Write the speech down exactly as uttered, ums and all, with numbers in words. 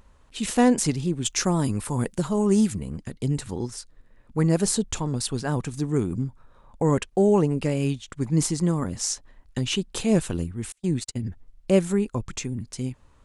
She fancied he was trying for it the whole evening at intervals, whenever Sir Thomas was out of the room, or at all engaged with Missus Norris, and she carefully refused him every opportunity.